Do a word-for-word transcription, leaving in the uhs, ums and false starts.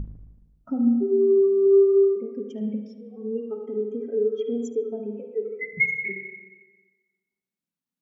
Ada tujuan taxonomy alternative arrangements before they get to the